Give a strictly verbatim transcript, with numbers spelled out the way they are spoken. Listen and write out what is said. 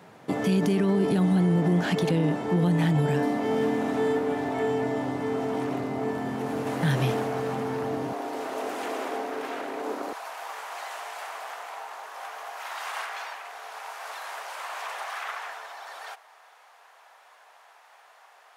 대대로 영원 무궁하기를 원하노라. 아멘.